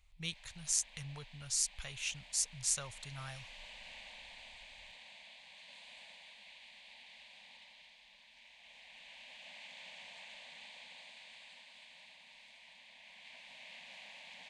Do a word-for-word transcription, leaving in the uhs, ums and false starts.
meekness, inwardness, patience, and self-denial.